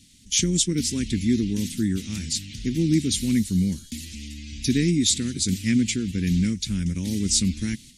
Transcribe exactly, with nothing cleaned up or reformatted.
Show us what it's like to view the world through your eyes. It will leave us wanting for more. Today you start as an amateur, but in no time at all with some practice.